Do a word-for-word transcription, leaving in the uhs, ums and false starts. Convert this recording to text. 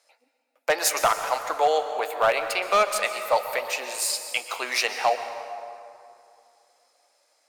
Bendis was not comfortable with writing team books, and he felt Finch's inclusion helped